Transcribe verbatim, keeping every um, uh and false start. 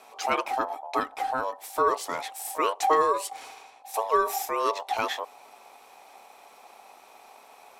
Try to keep deep cut faces, free toes, for your free education.